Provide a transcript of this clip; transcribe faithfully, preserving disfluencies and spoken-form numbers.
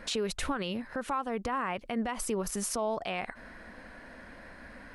She was twenty, her father died, and Bessie was his sole heir.